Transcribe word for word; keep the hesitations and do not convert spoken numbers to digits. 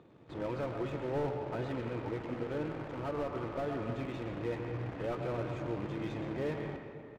지금 영상 보시고 관심 있는 고객분들은 좀 하루라도 좀 빨리 움직이시는 게, 예약 전화 주시고 움직이시는 게